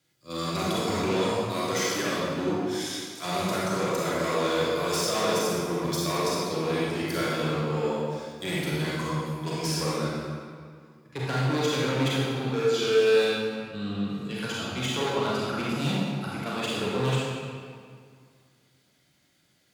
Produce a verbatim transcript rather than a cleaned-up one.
na to hrdlo, na dešti a na budu a na tankovať tak, ale, ale stále s tým problém, stále sa to leje týkať, lebo nie je to nejako domyslené. Keď tankuješ, tak robíš takú vec, že mm, necháš tam pištol, ona ti klikne a ty tam ešte doplňaš